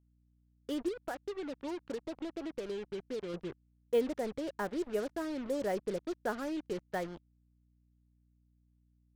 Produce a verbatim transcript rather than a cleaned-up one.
ఇది పశువులకు కృతజ్ఞతలు తెలియజేసే రోజు, ఎందుకంటే అవి వ్యవసాయంలో రైతులకు సహాయం చేస్తాయి.